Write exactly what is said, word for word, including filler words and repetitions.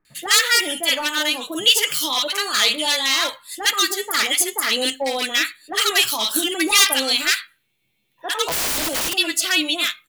แล้วห้าถึงเจ็ดวันอะไรของคุณนี่ฉันขอไปตั้งหลายเดือนแล้วแล้วตอนฉันจ่ายแล้วฉันจ่ายเงินโอนนะแล้วทำไมขอคืนมันยากจังเลยฮะแล้วต้องขอคืนที่นี่มันใช่ไหมเนี่ย